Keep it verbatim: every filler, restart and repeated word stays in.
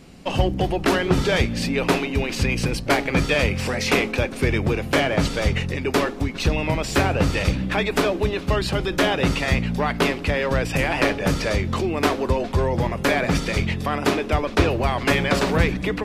Hope of a brand new day. See a homie you ain't seen since back in the day. Fresh haircut fitted with a fat ass fade. In the work week chillin' on a Saturday. How you felt when you first heard the daddy came? Rock M K R S, hey I had that tape. Coolin' out with old girl on a fat ass day. Find a hundred dollar bill, wow man that's great. Get